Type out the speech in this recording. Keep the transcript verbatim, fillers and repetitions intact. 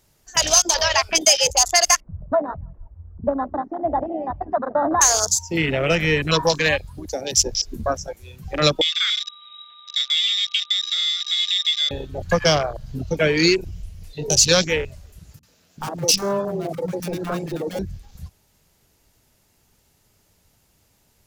Saludando a toda la gente que se acerca. Bueno, demostración de cariño y afecto por todos lados. Sí, la verdad que no lo puedo creer. Muchas veces pasa que, que no lo puedo creer. Eh, nos toca, nos toca vivir en esta ciudad que apoyó una protesta del país local.